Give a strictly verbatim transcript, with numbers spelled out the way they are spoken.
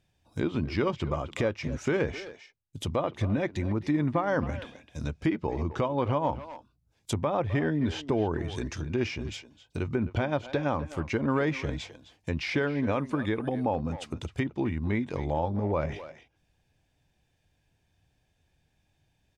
isn't just about catching fish. It's about connecting with the environment and the people who call it home. It's about hearing the stories and traditions that have been passed down for generations and sharing unforgettable moments with the people you meet along the way.